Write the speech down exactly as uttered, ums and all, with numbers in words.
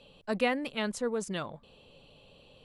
Again, the answer was no.